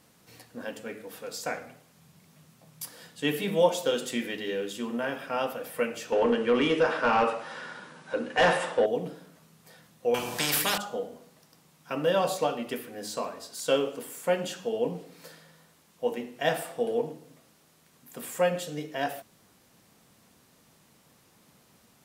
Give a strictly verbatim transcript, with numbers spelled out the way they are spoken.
and how to make your first sound. So if you've watched those two videos, you'll now have a French horn, and you'll either have an F horn or a B flat horn, and they are slightly different in size. So the French horn, or the F horn, the French and the F